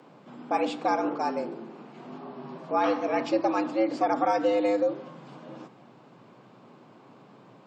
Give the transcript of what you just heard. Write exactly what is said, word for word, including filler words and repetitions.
పరిష్కారం కాలేదు. వారికి రక్షిత మంచినీటి సరఫరా చేయలేదు.